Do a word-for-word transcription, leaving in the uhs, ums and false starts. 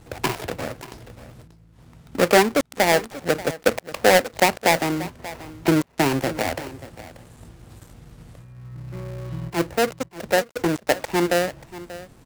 We're going to start with the six four step seven in Sandalwood. I purchased the book in September